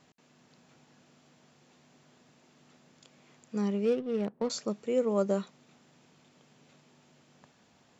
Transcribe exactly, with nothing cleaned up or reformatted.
Норвегия, Осло, природа.